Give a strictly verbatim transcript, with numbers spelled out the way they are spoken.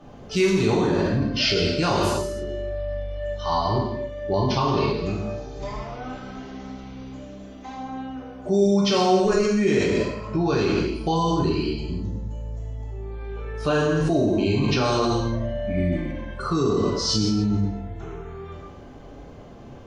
天牛人水调子，唐·王昌龄。孤舟微月对风岭，分付明征与客心。